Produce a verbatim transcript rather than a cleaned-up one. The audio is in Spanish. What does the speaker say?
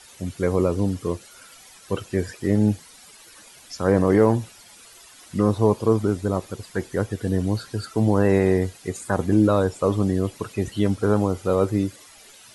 complejo el asunto, porque es que, ¿sabe, novio? Nosotros desde la perspectiva que tenemos, que es como de estar del lado de Estados Unidos, porque siempre se ha mostrado así,